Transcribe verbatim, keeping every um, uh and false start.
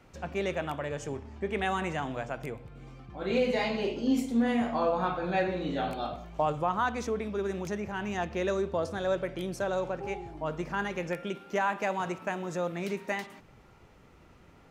अकेले करना पड़ेगा शूट, क्योंकि मैं वहाँ नहीं जाऊँगा साथियों। और ये जाएंगे ईस्ट में और वहाँ पे मैं भी नहीं जाऊँगा। और वहाँ की शूटिंग पूरी पूरी मुझे दिखानी है अकेले, वही पर्सनल लेवल पे टीम से अलग होकर के, और दिखाना है कि एग्जैक्टली क्या क्या वहाँ दिखता है मुझे और नहीं दिखता है।